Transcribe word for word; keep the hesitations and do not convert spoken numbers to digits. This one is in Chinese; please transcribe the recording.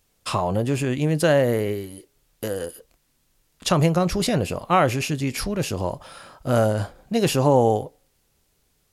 好呢，就是因为在呃唱片刚出现的时候，二十世纪初的时候，呃那个时候